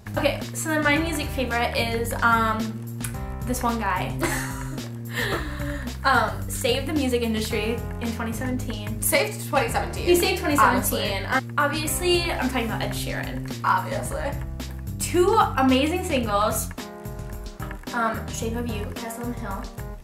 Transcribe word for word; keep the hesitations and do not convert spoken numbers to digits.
Okay, so then my music favorite is um, this one guy. um, saved the music industry in twenty seventeen. Saved twenty seventeen. He saved twenty seventeen. Um, obviously, I'm talking about Ed Sheeran. Obviously. Two amazing singles. Um, Shape of You, Castle on the Hill.